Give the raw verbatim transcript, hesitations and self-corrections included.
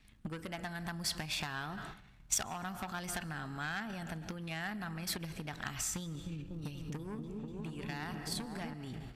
Gue kedatangan tamu spesial, seorang vokalis ternama yang tentunya namanya sudah tidak asing, yaitu Dira Sugandi.